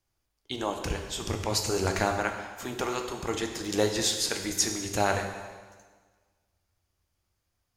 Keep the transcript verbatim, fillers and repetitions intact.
Inoltre, su proposta della Camera, fu introdotto un progetto di legge sul servizio militare.